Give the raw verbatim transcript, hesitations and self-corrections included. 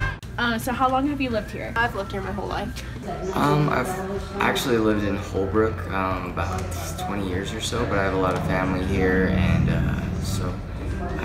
Uh, so how long have you lived here? I've lived here my whole life. Um, I've actually lived in Holbrook um, about twenty years or so, but I have a lot of family here, and uh, so